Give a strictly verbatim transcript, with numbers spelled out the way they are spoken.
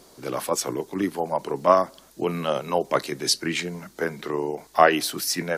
de la fața locului vom aproba un nou pachet de sprijin pentru a-i susține